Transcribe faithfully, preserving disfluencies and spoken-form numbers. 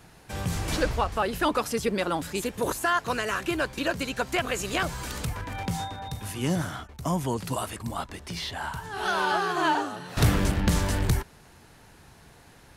Je le crois pas, il fait encore ses yeux de merlan frit. C'est pour ça qu'on a largué notre pilote d'hélicoptère brésilien. Viens, envole-toi avec moi, petit chat. Ah.